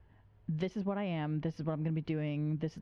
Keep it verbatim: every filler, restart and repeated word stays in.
this is what I am, this is what I'm going to be doing, this is